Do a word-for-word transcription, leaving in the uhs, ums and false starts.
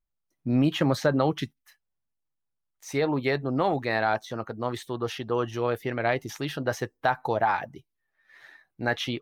mi ćemo sad naučiti cijelu jednu novu generaciju, ono kad novi studoši dođu, ove firme raditi slično, da se tako radi. Znači,